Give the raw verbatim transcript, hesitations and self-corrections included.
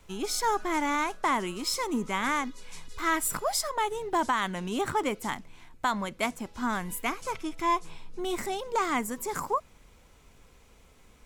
شاپرک برای شنیدن. پس خوش آمدین با برنامه خودتان. با مدت پانزده دقیقه میخواییم لحظات خوب